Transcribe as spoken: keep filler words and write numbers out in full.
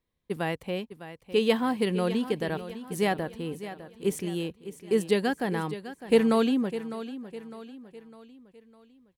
روایت ہے کہ یہاں ہرنولی کے درخت زیادہ تھے اس لیے اس جگہ کا نام ہرنولی